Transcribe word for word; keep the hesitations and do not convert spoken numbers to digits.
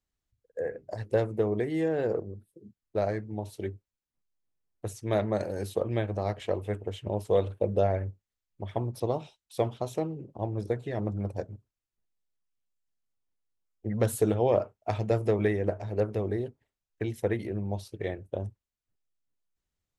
أهداف دولية. لاعب مصري. بس ما, ما السؤال ما يخدعكش على فكرة، عشان هو سؤال خداع يعني. محمد صلاح، حسام حسن، عمرو زكي، عماد متعب. بس اللي هو أهداف دولية، لا أهداف دولية في الفريق المصري يعني، فاهم.